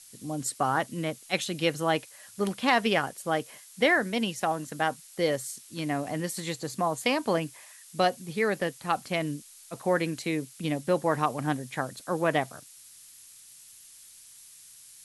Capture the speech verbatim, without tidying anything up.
one spot, and it actually gives like little caveats, like there are many songs about this, you know, and this is just a small sampling, but here are the top ten according to, you know, Billboard Hot one hundred charts or whatever.